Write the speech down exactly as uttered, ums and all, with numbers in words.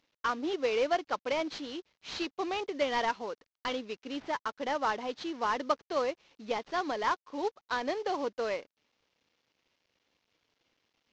आम्ही वेळेवर कपड्यांची शिपमेंट देणार आहोत आणि विक्रीचा आकडा वाढायची वाट बघतोय याचा मला खूप आनंद होतोय.